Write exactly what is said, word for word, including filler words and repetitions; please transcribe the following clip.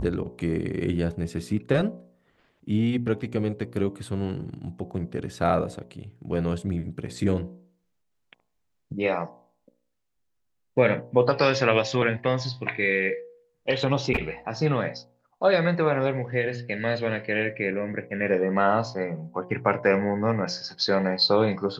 de lo que ellas necesitan y prácticamente creo que son un, un poco interesadas aquí. Bueno, es mi impresión. Ya. Bueno, bota todo eso a la basura entonces, porque eso no sirve, así no es. Obviamente van a haber mujeres que más van a querer que el hombre genere de más en cualquier parte del mundo, no es excepción a eso, incluso